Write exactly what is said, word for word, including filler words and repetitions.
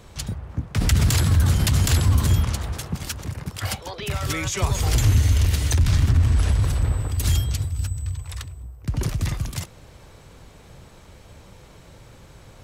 Clean shot.